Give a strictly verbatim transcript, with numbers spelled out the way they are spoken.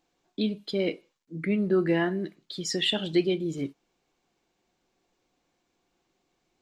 Ilkay Gundogan qui se charge d'égaliser.